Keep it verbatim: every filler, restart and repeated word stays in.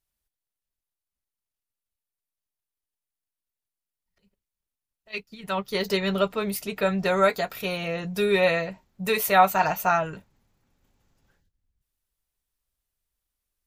Ok, donc euh, je deviendrai pas musclé comme The Rock après euh, deux, euh, deux séances à la salle.